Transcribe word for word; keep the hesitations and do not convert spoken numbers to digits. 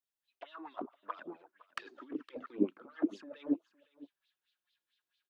Gamma ray is the switch between current settings